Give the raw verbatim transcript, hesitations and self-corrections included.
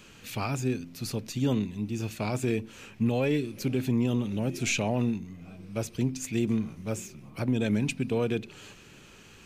Phase zu sortieren, in dieser Phase neu zu definieren und neu zu schauen, was bringt das Leben, was hat mir der Mensch bedeutet.